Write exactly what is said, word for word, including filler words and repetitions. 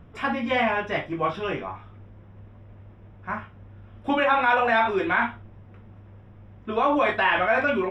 ถ้าได้แย่แจกกิฟต์วอเชอร์อีกเหรอฮะคุณไปทำงานโรงแรมอื่นไหมหรือว่าห่วยแตกมันก็ได้ต้องอยู่